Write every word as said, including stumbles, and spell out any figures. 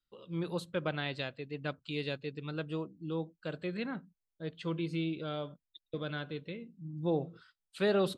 उस पे बनाए जाते थे, डब किए जाते थे, मतलब जो लोग करते थे ना, एक छोटी सी अ, जो बनाते थे वो, फिर उस